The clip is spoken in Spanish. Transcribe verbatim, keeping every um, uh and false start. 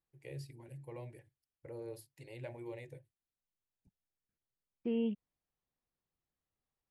que es igual es Colombia, pero tiene isla muy bonita. Sí,